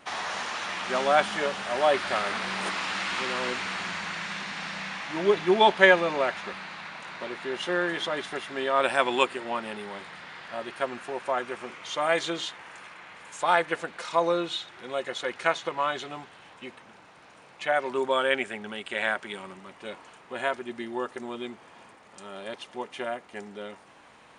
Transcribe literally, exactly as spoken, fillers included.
They'll last you a lifetime. You know, you will, you will pay a little extra. But if you're a serious ice fisherman, you ought to have a look at one anyway. Uh, they come in four or five different sizes, five different colors, and like I say, customizing them. You, Chad will do about anything to make you happy on them. But uh, we're happy to be working with him uh, at Sport Chek, and uh,